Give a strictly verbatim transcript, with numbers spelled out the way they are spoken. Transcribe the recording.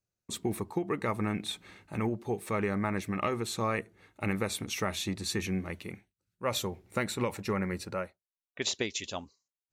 responsible for corporate governance and all portfolio management oversight and investment strategy decision making. Russell, thanks a lot for joining me today. Good to speak to you, Tom.